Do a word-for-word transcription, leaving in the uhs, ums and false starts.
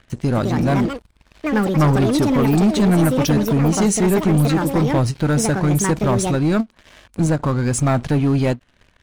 rođendan. Mauricio Polini će nam na početku emisije svirati muziku kompozitora sa kojim se proslavio, za koga ga smatraju jed